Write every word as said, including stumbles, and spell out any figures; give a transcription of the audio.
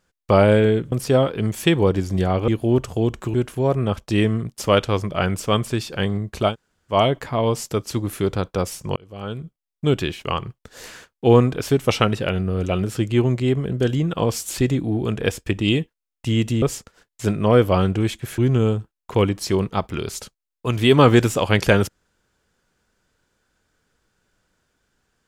weil uns ja im Februar diesen Jahres die Rot-Rot gerührt wurden, nachdem zwanzig einundzwanzig ein kleines Wahlchaos dazu geführt hat, dass Neuwahlen nötig waren. Und es wird wahrscheinlich eine neue Landesregierung geben in Berlin aus C D U und S P D, die die sind Neuwahlen durch grüne Koalition ablöst. Und wie immer wird es auch ein kleines